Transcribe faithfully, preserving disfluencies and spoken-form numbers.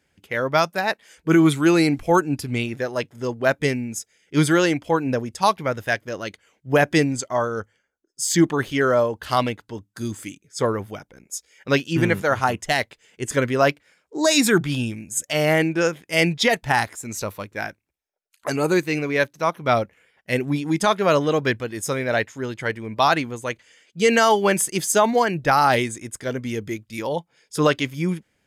care about that, but it was really important to me that like the weapons, it was really important that we talked about the fact that like weapons are superhero comic book goofy sort of weapons. And like, even mm. if they're high tech, it's going to be like laser beams and, uh, and jetpacks and stuff like that. Another thing that we have to talk about, and we, we talked about a little bit, but it's something that I really tried to embody, was like, you know, when, if someone dies, it's going to be a big deal. So like, if you